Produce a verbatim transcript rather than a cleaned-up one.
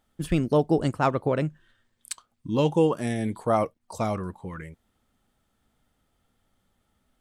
between local and cloud recording? Local and crowd, cloud recording.